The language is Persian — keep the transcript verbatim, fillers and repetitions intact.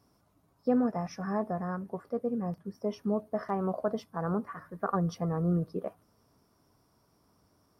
یه مادرشوهر دارم گفته بریم از دوستش مبل بخریم و خودش برامون تخفیف آنچنانی میگیره.